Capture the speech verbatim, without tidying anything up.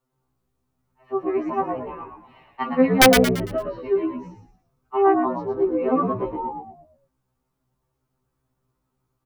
I feel very sad right now, and every moment that those feelings are ultimately real and living.